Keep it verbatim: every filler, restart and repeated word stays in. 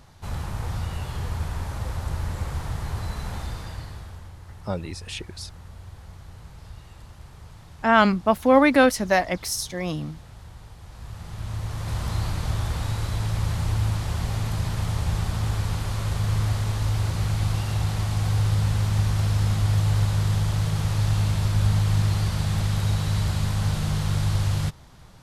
on these issues. Um, before we go to the extreme,